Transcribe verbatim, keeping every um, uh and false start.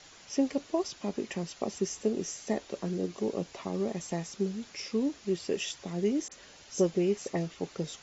Singapore's public transport system is set to undergo a thorough assessment through research studies, surveys and focus